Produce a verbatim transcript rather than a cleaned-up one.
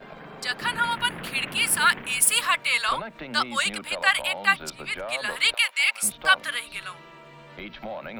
जखन हम अपन खिड़की सँ एसी हटेलहुँ तऽ ओइक भीतर एकटा जीवित गिलहरी के देख स्तब्ध रहि गेलहुँ।